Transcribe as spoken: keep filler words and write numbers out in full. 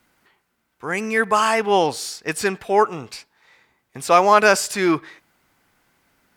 Bring your Bibles. It's important. And so I want us to